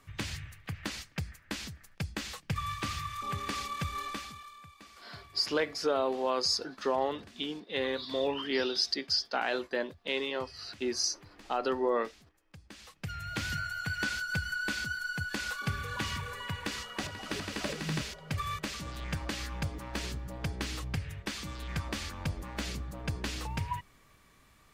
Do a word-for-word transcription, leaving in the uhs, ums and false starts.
Schlegel was drawn in a more realistic style than any of his other work.